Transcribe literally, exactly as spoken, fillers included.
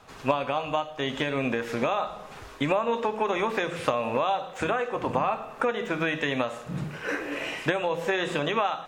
まあ頑張っていけるんですが、今のところヨセフさんは辛いことばっかり続いています。でも聖書には